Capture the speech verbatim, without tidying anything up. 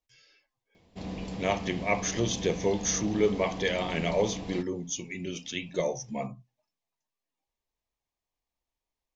Nach dem Abschluss der Volksschule machte er eine Ausbildung zum Industriekaufmann.